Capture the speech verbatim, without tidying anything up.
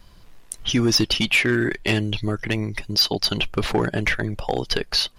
He was a teacher and marketing consultant before entering politics.